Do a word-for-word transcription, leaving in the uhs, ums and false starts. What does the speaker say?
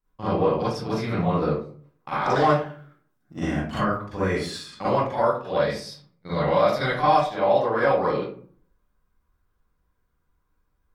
Oh, what, what's what's even one of the? I want. Yeah, Park Place. I want Park Place. I was like, well, that's going to cost you all the railroad.